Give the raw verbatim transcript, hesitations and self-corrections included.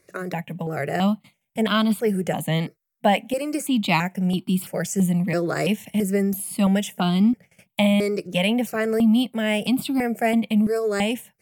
on Doctor Bellardo, and honestly, who doesn't? But getting to see Jack meet these forces in real life has been so much fun, and getting to finally meet my Instagram friend in real life